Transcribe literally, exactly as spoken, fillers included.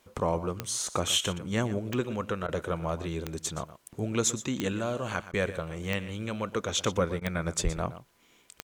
problems, கஷ்டம் ஏன் உங்களுக்கு மட்டும் நடக்கிற மாதிரி இருந்துச்சுன்னா, உங்களை சுற்றி எல்லாரும் ஹாப்பியாக இருக்காங்க, ஏன் நீங்கள் மட்டும் கஷ்டப்படுறீங்கன்னு நினச்சிங்கன்னா